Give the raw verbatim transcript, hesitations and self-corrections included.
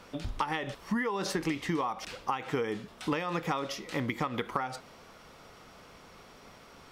I had realistically two options. I could lay on the couch and become depressed,